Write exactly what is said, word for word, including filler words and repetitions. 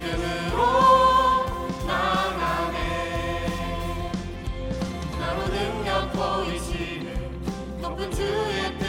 나로 능력 보이시는 높은 주의